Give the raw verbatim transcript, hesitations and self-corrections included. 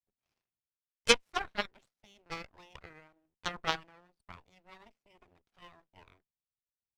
It's so hard to see Nightly and their rhinos, but you really see them in California.